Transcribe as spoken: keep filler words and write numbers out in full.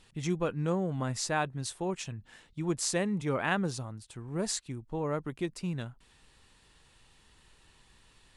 Did you but know my sad misfortune, you would send your Amazons to rescue poor Abricotina."